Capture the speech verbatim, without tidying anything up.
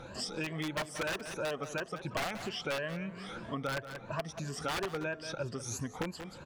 irgendwie was selbst, äh, was selbst auf die Beine zu stellen. Und da hatte ich dieses Radioballett, also das ist eine Kunst,